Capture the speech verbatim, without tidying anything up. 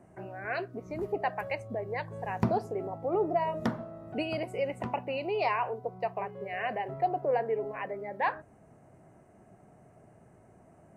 Jangan, di sini kita pakai sebanyak seratus lima puluh gram. Diiris-iris seperti ini ya untuk coklatnya, dan kebetulan di rumah adanya dark